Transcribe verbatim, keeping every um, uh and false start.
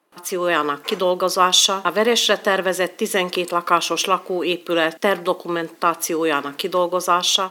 akciójának kidolgozása, a Veresre tervezett tizenkét lakásos lakóépület tervdokumentációjának kidolgozása,